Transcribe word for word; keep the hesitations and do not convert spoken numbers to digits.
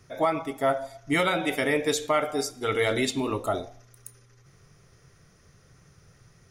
cuántica violan diferentes partes del realismo local.